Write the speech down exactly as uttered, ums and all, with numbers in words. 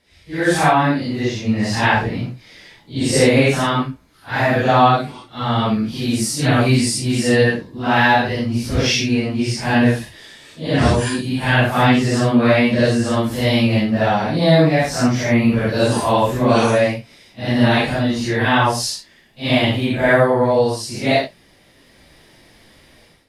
Here's how I'm envisioning this happening. You say, hey, Tom, I have a dog. Um, he's, you know, he's he's a lab and he's pushy and he's kind of, you know, he, he kind of finds his own way and does his own thing. And, uh, yeah, we have some training, but it doesn't follow through all the way. And then I come into your house and he barrel rolls. You get